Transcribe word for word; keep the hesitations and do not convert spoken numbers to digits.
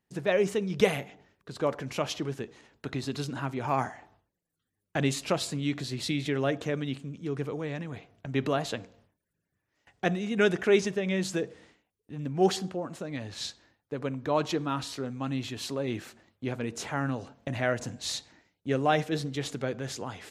It's the very thing you get because God can trust you with it because it doesn't have your heart. And he's trusting you because he sees you're like him and you can, you'll give it away anyway and be a blessing. And you know, the crazy thing is that, and the most important thing is that when God's your master and money's your slave, you have an eternal inheritance. Your life isn't just about this life.